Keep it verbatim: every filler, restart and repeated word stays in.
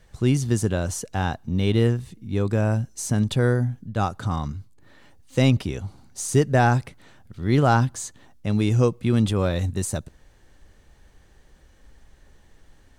please visit us at native yoga center dot com. Thank you. Sit back, relax, and we hope you enjoy this episode.